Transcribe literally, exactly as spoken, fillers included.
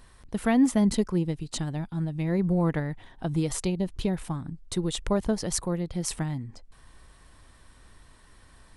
The friends then took leave of each other on the very border of the estate of Pierrefonds, to which Porthos escorted his friend.